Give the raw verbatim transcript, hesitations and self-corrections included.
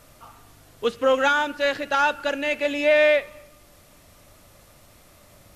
उस प्रोग्राम से खिताब करने के लिए